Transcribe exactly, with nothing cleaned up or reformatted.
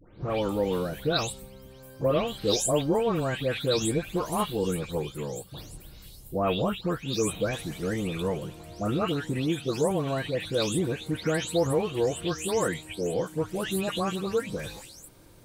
power Roller X L, but also a Rolling Rack X L unit for offloading opposed rolls. While one person goes back to draining and rolling, another can use the Rolling Rack X L unit to transport hose rolls for storage or for flicking up onto the rig bed.